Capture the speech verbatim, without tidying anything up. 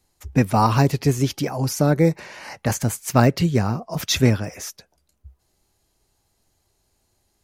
bewahrheitete sich die Aussage, dass das zweite Jahr oft schwerer ist.